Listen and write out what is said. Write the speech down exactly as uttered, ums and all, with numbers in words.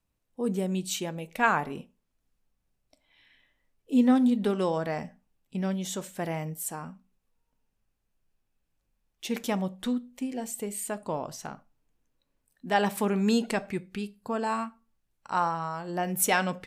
o di amici a me cari. In ogni dolore, in ogni sofferenza, cerchiamo tutti la stessa cosa, dalla formica più piccola all'anziano